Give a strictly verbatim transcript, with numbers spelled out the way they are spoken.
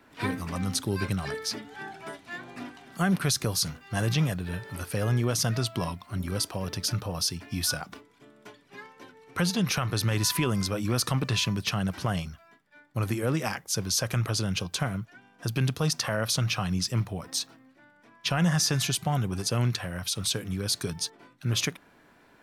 here at the London School of Economics. I'm Chris Gilson, Managing Editor of the Phelan U S Center's blog on U S politics and policy, U S A P. President Trump has made his feelings about U S competition with China plain. One of the early acts of his second presidential term has been to place tariffs on Chinese imports. China has since responded with its own tariffs on certain U S goods and restrict